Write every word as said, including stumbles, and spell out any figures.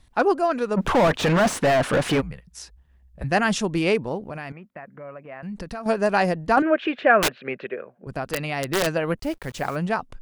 I will go into the porch and rest there for a few minutes, and then I shall be able, when I meet that girl again, to tell her that I had done what she challenged me to do, without any idea that I would take her challenge up.